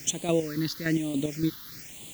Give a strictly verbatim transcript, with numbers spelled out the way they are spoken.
se acabó en este año dos mil